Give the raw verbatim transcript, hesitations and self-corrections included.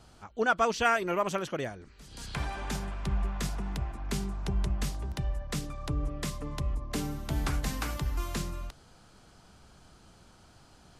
Una pausa y nos vamos al Escorial.